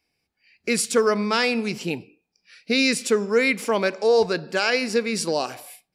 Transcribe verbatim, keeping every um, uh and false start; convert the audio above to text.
is to remain with him. He is to read from it all the days of his life.